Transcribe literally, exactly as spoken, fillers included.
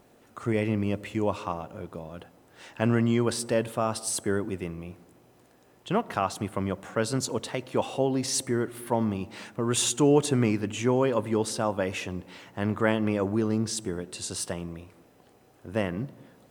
Create in me a pure heart, O God, and renew a steadfast spirit within me. Do not cast me from your presence or take your Holy Spirit from me, but restore to me the joy of your salvation and grant me a willing spirit to sustain me. Then